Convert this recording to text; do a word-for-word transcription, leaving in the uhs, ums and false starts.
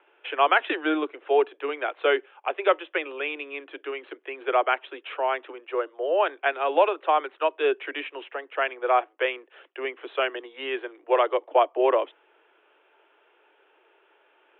I'm actually really looking forward to doing that. So I think I've just been leaning into doing some things that I'm actually trying to enjoy more. And, and a lot of the time, it's not the traditional strength training that I've been doing for so many years and what I got quite bored of.